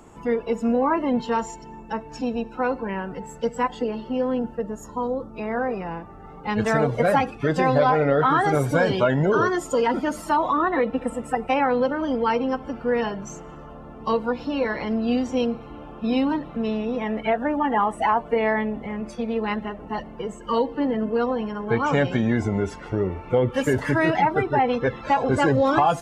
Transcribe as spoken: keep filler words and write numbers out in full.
through is more than just a T V program. It's it's actually a healing for this whole area. And it's an event. It's like Bridging Heaven and Earth honestly, is an event. I knew honestly, it. I feel so honored because it's like they are literally lighting up the grids over here and using you and me and everyone else out there in, in T V land that, that is open and willing and allowing. They can't be using this crew. Don't this crew, everybody that, that wants